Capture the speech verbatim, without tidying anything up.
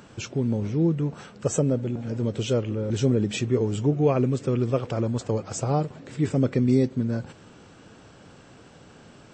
شكون موجود، واتصلنا بهذوما تجار الجمله اللي باش يبيعوا زقوقو على مستوى الضغط على مستوى الاسعار، كيف ثم كميات من